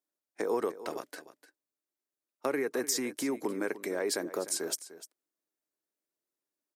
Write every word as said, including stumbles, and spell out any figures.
He odottavat. Harriet etsii kiukun merkkejä isän katseesta.